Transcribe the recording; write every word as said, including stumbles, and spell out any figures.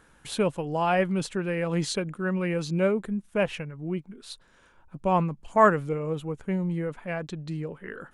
"Yourself alive, Mister Dale," he said grimly, "is no confession of weakness upon the part of those with whom you have had to deal here.